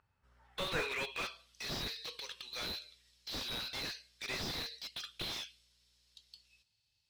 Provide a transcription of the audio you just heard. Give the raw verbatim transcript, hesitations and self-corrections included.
Toda Europa, excepto Portugal, Islandia, Grecia y Turquía.